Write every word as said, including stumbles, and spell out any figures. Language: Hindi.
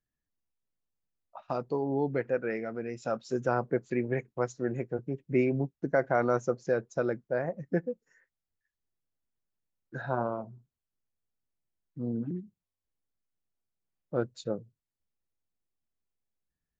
हाँ तो वो बेटर रहेगा मेरे हिसाब से, जहाँ पे फ्री ब्रेकफास्ट मिले, क्योंकि फ्री मुफ्त का खाना सबसे अच्छा लगता है। हाँ। हम्म। अच्छा।